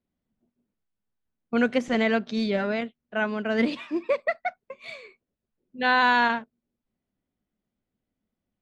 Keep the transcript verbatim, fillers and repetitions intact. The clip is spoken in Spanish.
Uno que suene loquillo, a ver, Ramón Rodríguez. Nah.